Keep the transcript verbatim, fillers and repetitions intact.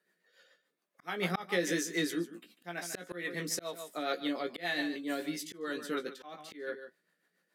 Jaime Jaquez is, is, is kind of separated himself, uh, you know, again, you know, these two are in sort of the top tier.